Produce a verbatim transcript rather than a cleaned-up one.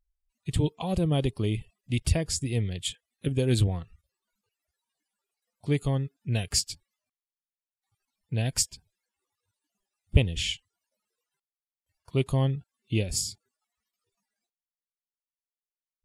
it will automatically detect the image if there is one. Click on Next. Next. Finish. Click on Yes.